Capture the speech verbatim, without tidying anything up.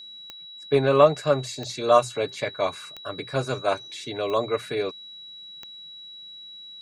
It's been a long time since she last read Chekhov, and because of that she no longer feels